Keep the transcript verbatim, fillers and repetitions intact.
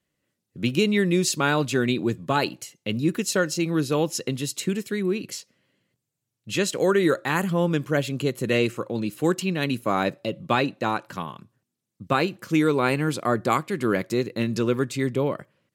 Begin your new smile journey with Byte, and you could start seeing results in just two to three weeks. Just order your at-home impression kit today for only fourteen ninety-five at byte dot com. Byte clear liners are doctor-directed and delivered to your door.